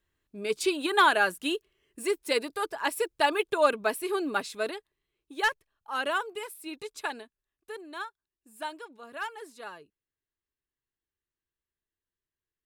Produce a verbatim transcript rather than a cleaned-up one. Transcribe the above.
مےٚ چھےٚ یہ ناراضگی ز ژےٚ دِیُتھ اسہ تمہ ٹور بسہ ہنٛد مشورٕ یتھ آرام دہ سیٹہٕ چھنہٕ تہٕ نہ زنگہٕ وہراونس جاے۔